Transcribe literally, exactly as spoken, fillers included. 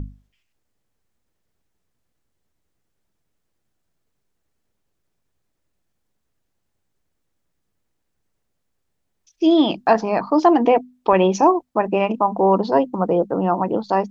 Sí, o sea, justamente por eso, porque era el concurso y como te digo que a mi mamá le gustaba